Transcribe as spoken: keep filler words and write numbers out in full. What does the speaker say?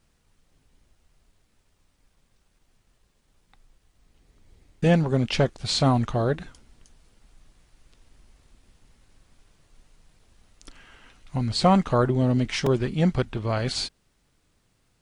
Then we're going to check the sound card. On the sound card, we want to make sure the input device